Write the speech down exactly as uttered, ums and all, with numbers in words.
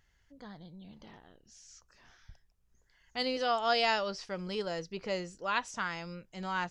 got in your desk. And he's all, oh yeah, it was from Leela's, because last time, in the last